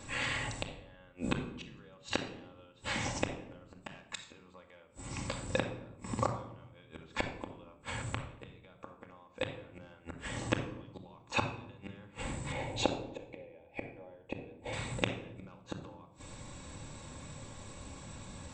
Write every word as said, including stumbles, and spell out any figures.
and the G rail sticking out of those, and there was an X. It was like a, a I don't know, it, it was kind of cool though, but it got broken off, and then they were like Loctite in there, so we took a uh, hair dryer to it, and it melted the lock.